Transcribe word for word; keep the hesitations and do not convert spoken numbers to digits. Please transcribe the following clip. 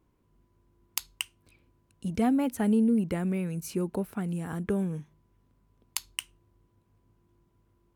Ìdá mẹ́ta nínú ìdá mẹ́rin tí ọgọ́fà ní àádọ́rùn-ún.